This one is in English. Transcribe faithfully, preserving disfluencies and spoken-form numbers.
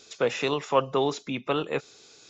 special for those people if